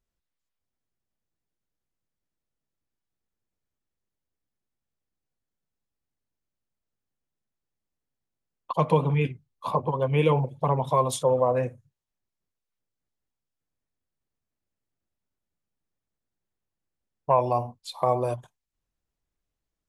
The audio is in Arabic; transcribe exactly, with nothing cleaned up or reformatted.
خطوة جميلة، خطوة جميلة ومحترمة خالص. طب وبعدين؟ والله سبحان الله.